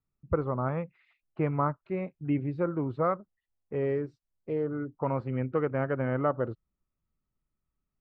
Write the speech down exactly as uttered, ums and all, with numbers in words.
personaje que más que difícil de usar es el conocimiento que tenga que tener la persona